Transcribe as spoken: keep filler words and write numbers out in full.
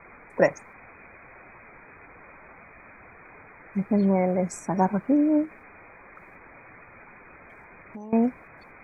Tres. Déjenme les agarro aquí. Okay.